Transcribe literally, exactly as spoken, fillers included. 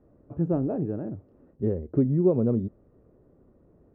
앞에서 한 거 아니잖아요. 예, 그 이유가 뭐냐면